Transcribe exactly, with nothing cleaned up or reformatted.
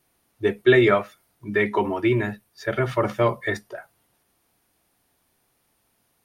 de play-off de comodines se reforzó esta.